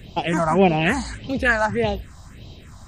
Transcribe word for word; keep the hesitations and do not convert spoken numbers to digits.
Enhorabuena, ¿eh? Muchas gracias.